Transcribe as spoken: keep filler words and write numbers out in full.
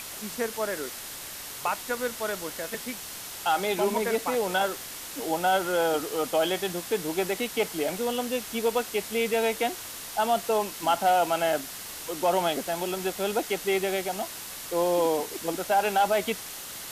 কিসের পরে রয়েছে? বাথটবের পরে বসে আছে। ঠিক আমি রুমে গেছি, ওনার ওনার টয়লেটে ঢুকতে ঢুকে দেখি কেটলি। আমি বললাম যে কি বাবা কেটলি এই জায়গায় কেন? আমার তো মাথা মানে গরম হয়ে গেছে। আমি বললাম যে সোহেল ভাই কেটলি এই জায়গায় কেন? তো বলতেছে আরে না ভাই কি